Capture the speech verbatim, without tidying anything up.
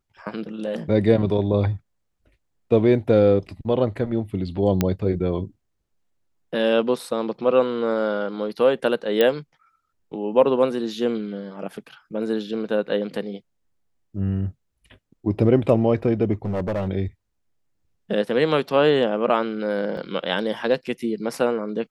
الحمد لله. لا جامد والله. طب إيه، انت بتتمرن كام يوم في الاسبوع الماي تاي ده؟ أه بص انا بتمرن آه، موي تاي تلات ايام، وبرضه بنزل الجيم. آه، على فكرة بنزل الجيم تلات ايام تانيين. امم والتمرين بتاع الماي تاي ده بيكون عبارة عن ايه؟ أه تمرين موي تاي عبارة عن آه، م- يعني حاجات كتير. مثلا عندك